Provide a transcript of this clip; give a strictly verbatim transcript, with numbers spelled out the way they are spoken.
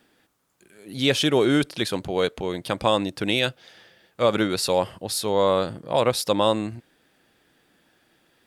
ger sig då ut liksom på, på en kampanjturné över U S A och så ja, röstar man